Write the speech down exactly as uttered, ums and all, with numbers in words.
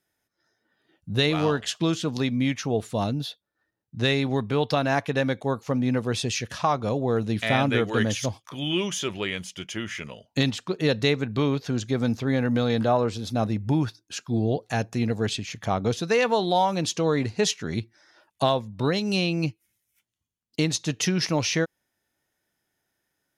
They wow. were exclusively mutual funds. They were built on academic work from the University of Chicago, where the founder and they of Dimensional exclusively institutional. In, yeah, David Booth, who's given three hundred million dollars, is now the Booth School at the University of Chicago. So they have a long and storied history of bringing institutional share